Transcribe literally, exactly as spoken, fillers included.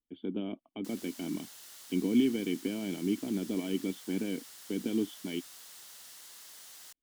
seda aga tegema ning Oliver ei pea enam iga nädal haiglas verevedelust näitama.